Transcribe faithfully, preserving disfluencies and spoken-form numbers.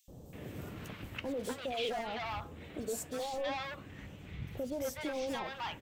I need to show y'all the snow, because it is snowing like